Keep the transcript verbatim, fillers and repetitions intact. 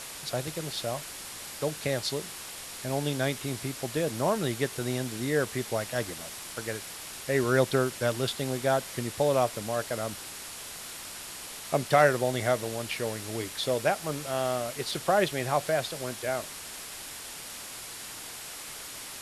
So I think it'll sell. Don't cancel it. And only nineteen people did. Normally you get to the end of the year, people are like, I give up. Forget it. Hey, realtor, that listing we got, can you pull it off the market? I'm I'm tired of only having one showing a week. So that one, uh, it surprised me at how fast it went down.